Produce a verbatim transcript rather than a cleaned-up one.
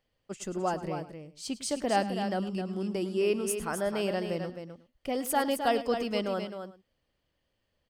ಶುರುವಾದ್ರೆ ಶಿಕ್ಷಕರಾಗಿ ನಮ್ಗೆ ಮುಂದೆ ಏನು ಸ್ಥಾನನೇ ಇರಲ್ವೇನೋ, ಕೆಲ್ಸಾನೇ ಕಳ್ಕೊತೀವೇನೋ.